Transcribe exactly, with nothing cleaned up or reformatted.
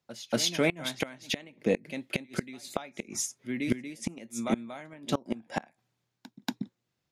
A strain of transgenic pig can, can produce phytase, reducing its environmental impact.